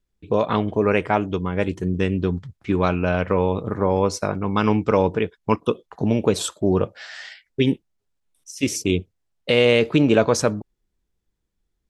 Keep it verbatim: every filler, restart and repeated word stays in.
tipo, ha un colore caldo, magari tendente un po' più al ro- rosa, no, ma non proprio, molto comunque scuro. Quindi, sì, sì. E quindi la cosa